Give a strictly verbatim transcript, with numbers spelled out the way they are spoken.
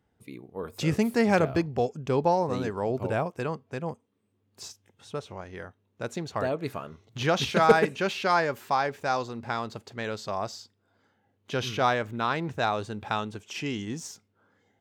worth. Do you think they had dough. a big bowl, dough ball and they, then they rolled oh. it out? They don't. They don't specify here. That seems hard. That would be fun. Just shy, just shy of five thousand pounds of tomato sauce. Just mm. shy of nine thousand pounds of cheese,